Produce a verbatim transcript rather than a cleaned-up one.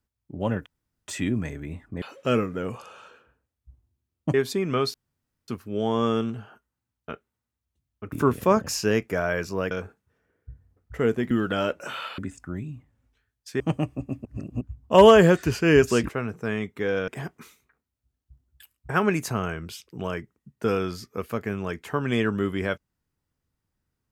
One or two, maybe. maybe. I don't know. I've seen most of one. But for yeah. fuck's sake, guys, like, uh, trying to think who or not. Maybe three. See, all I have to say is, like, trying to think, uh, how many times, like, does a fucking, like, Terminator movie have